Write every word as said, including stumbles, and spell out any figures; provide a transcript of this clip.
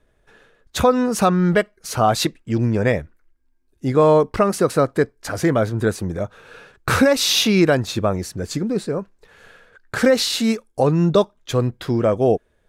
천삼백사십육 년에 이거 프랑스 역사 때 자세히 말씀드렸습니다. 크레시란 지방이 있습니다. 지금도 있어요. 크레시 언덕 전투라고